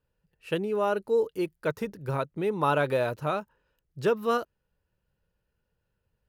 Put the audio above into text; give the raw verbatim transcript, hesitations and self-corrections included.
शनिवार को एक कथित घात में मारा गया था, जब वह